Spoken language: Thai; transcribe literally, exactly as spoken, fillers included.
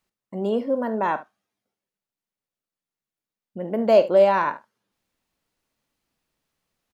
อันนี้คือมันแบบ เหมือนเป็นเด็กเลยอะ